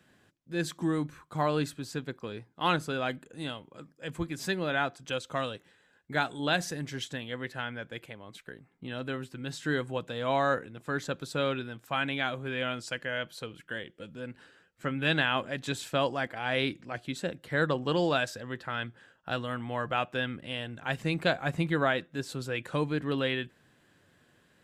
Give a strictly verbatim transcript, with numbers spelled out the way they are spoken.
this group, Carly specifically, honestly, like, you know, if we could single it out to just Carly, got less interesting every time that they came on screen. You know, there was the mystery of what they are in the first episode, and then finding out who they are in the second episode was great. But then from then out, it just felt like I, like you said, cared a little less every time I learned more about them. And I think I think you're right. This was a COVID-related